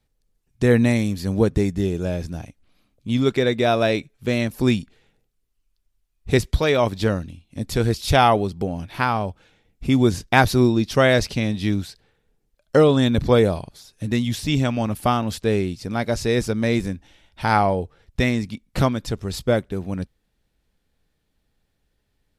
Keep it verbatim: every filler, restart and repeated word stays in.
their names and what they did last night. You look at a guy like Van Fleet, his playoff journey until his child was born, how he was absolutely trash can juice early in the playoffs. And then you see him on the final stage. And like I said, it's amazing how things come into perspective when a